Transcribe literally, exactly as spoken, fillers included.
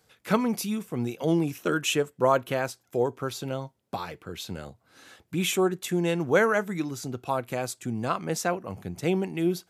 Coming to you from the only third shift broadcast for personnel, by personnel. Be sure to tune in wherever you listen to podcasts to not miss out on containment news,